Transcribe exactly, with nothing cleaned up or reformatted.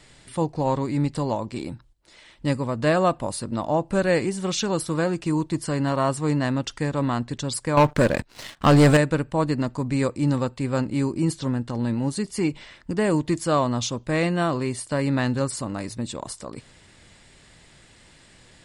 folkloru i mitologiji. Njegova dela, posebno opere, izvršila su veliki uticaj na razvoj nemačke romantičarske opere, ali je Weber podjednako bio inovativan i u instrumentalnoj muzici, gde je uticao na Chopina, Lista i Mendelssohna između ostalih.